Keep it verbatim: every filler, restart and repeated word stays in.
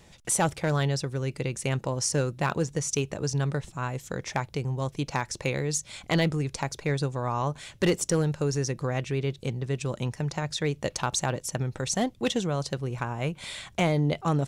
South Carolina is a really good example. So that was the state that was number five for attracting wealthy taxpayers, and I believe taxpayers overall, but it still imposes a graduated individual income tax rate that tops out at seven percent, which is relatively high. And on the